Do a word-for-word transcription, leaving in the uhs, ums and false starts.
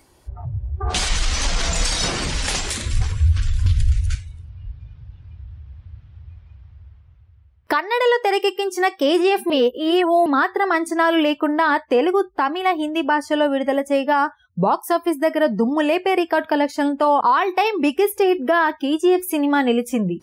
కన్నడలో తెరకెక్కించిన కేజీఎఫ్ ని ఈ ఓ మాత్రం అంచనాలు లేకుండా తెలుగు, తమిళ, హిందీ భాషలో విడుదల చేయగా బాక్స్ ఆఫీస్ దగ్గర దుమ్ము లేపే record కలెక్షన్లతో all time biggest hit గా కేజీఎఫ్ సినిమా నిలిచింది.